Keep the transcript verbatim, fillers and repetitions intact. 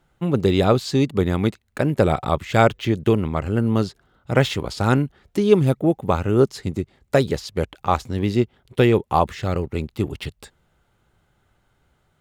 پھوم دٔریاو سۭتۍ بنیمٕتۍ کنتلا آبشار چھِ دۄن مرحلن منٛز رشہٕ وسان تہٕ یم ہیٚکوکھ وَہرٲژ ہٕنٛدِ طیَس پٮ۪ٹھ آسنہٕ وِزِ دۄیو آبشارو رٔنٛگۍ تہِ وُچھِتھ۔